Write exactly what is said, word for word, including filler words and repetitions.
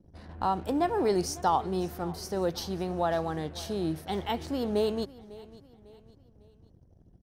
Um, it never really stopped me from still achieving what I want to achieve, and actually it made me